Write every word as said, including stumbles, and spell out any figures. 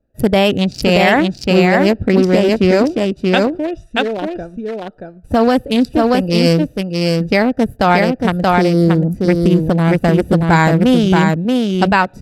today and share. Today and share. We really appreciate, we really appreciate you. you. Of course, you're of welcome. Course, you're welcome. So what's interesting, so what's is, interesting is Jerica started Jerica coming started to, coming to receive salon services by me, by me about